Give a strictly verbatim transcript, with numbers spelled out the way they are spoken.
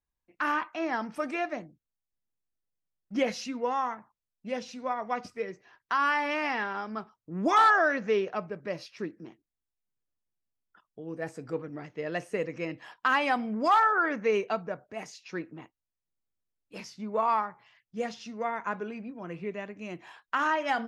I am forgiven. Yes, you are. Yes, you are. Watch this. I am worthy of the best treatment. Oh, that's a good one right there. Let's say it again. I am worthy of the best treatment. Yes, you are. Yes, you are. I believe you want to hear that again. I am